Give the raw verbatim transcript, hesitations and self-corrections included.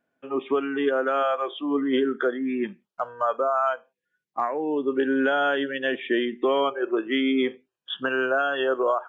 نصلي على رسوله الكريم أما بعد أعوذ بالله من الشيطان الرجيم بسم الله الرحمن